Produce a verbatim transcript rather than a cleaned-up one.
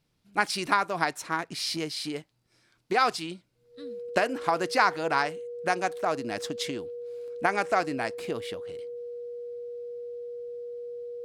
那其他都还差一些些，不要急，嗯，等好的价格来，咱个到底来出手，咱个到底来 Q 小黑。